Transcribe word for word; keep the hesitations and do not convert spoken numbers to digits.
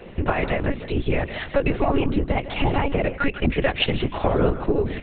biodiversity here. But before we do that, can I get a quick introduction to Coral Cove?